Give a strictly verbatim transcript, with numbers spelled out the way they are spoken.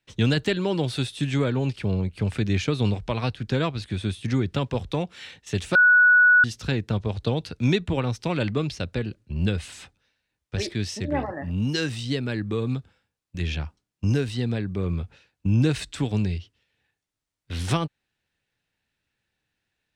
Il y en a tellement dans ce studio à Londres qui ont, qui ont fait des choses. On en reparlera tout à l'heure parce que ce studio est important. Cette phase enregistrée est importante. Mais pour l'instant, l'album s'appelle Neuf. Parce oui, que c'est le voilà. neuvième album déjà. Neuvième album. Neuf tournées. vingt